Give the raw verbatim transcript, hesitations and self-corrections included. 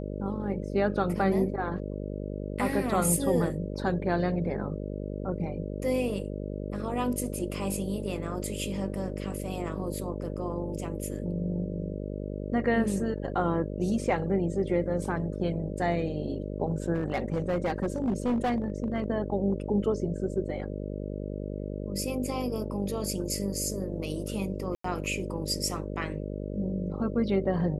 哦，需要装扮一可能下，化个啊妆出是门，穿漂亮一点哦。OK。对，然后让自己开心一点，然后出去喝个咖啡，然后做个工这样子。嗯，那个是嗯。呃理想的，你是觉得三天在公司，两天在家，可是你现在呢？现在的工工作形式是怎样？我现在的工作形式是每一天都要去公司上班。嗯，会不会觉得很